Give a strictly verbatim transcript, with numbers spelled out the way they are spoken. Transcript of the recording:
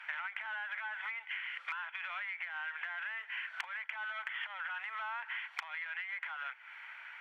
ایران کل از قزوین محدودهای گرمدره پل کلاک سازنی و پایانه کلان.